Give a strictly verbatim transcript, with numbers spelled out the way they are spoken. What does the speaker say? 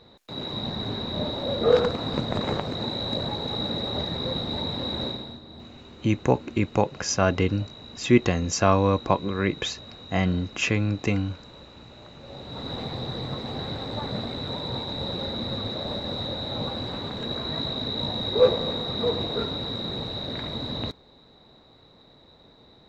Epok Epok Sardin, Sweet and Sour Pork Ribs, and Cheng Tng.